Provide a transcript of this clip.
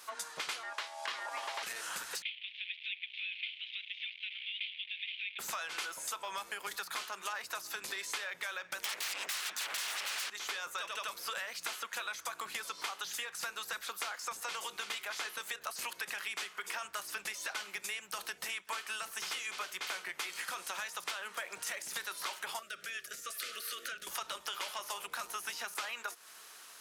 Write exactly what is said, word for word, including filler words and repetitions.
Gefallen ist, aber mach mir ruhig das Kontern leicht, das finde ich sehr geil, ein Bett nicht schwer sein. Glaub, glaubst du echt, dass du kleiner Spacko hier sympathisch wirkst, wenn du selbst schon sagst, dass deine Runde mega scheiße wird? Das Fluch der Karibik bekannt, das finde ich sehr angenehm, doch den Teebeutel lass ich hier über die Planke gehen. Konter heißt auf deinem Wacken-Text, wird jetzt draufgehauen, der Bild ist das Todesurteil, du verdammte Rauchersau, du kannst dir sicher sein, dass